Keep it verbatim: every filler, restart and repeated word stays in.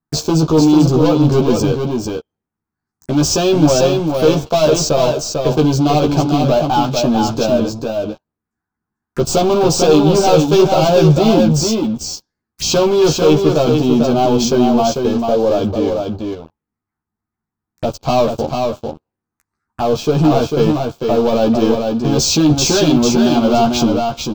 his physical needs, what good is it? In the same way, faith by itself, if it is not accompanied by action, is dead. But someone will say, you have faith, I have deeds. Show me your faith without deeds, and I will show you my faith by what I do. That's powerful. I will show you my faith by what I do. And this centurion was a man of action.